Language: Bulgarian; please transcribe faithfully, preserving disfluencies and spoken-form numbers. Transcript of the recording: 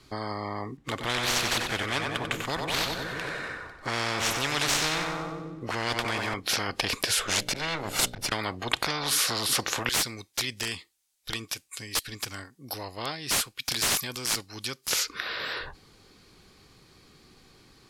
а, направили са експеримент от Форбс. Снимали са главата на един от а, техните служители в специална будка, сътворили са му три Д принтед, изпринтена глава и се опитали с нея да заблудят